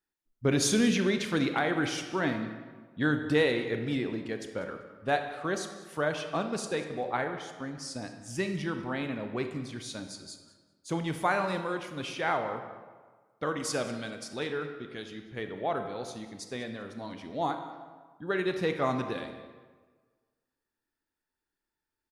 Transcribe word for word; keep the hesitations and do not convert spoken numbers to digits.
But as soon as you reach for the Irish Spring, your day immediately gets better. That crisp, fresh, unmistakable Irish Spring scent zings your brain and awakens your senses. So when you finally emerge from the shower, thirty-seven minutes later, because you paid the water bill so you can stay in there as long as you want, you're ready to take on the day.